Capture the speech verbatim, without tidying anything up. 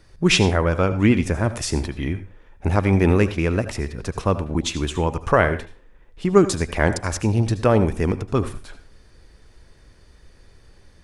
Wishing, however, really to have this interview, and having been lately elected at a club of which he was rather proud, he wrote to the Count asking him to dine with him at the Beaufort.